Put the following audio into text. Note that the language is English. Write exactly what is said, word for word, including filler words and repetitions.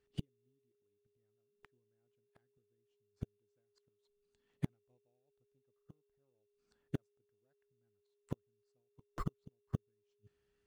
he immediately began to imagine aggravations and disasters, and above all to think of her peril as the direct menace for himself of personal privation.